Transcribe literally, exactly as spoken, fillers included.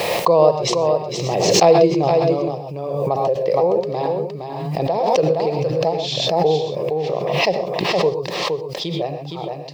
God is, God is myself. I did not, I did not know, muttered the old man, man, and after looking the dash over from head to foot, foot, he went, he went.